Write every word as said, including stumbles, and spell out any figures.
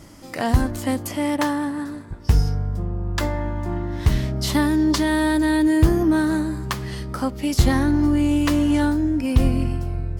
카페 테라스 잔잔한 음악 커피잔 위 연기